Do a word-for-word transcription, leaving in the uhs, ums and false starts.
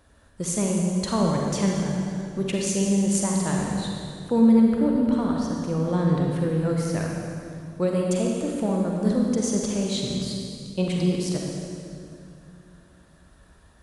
The same tolerant temper which are seen in the satires form an important part of the Orlando Furioso, where they take the form of little dissertations introduced at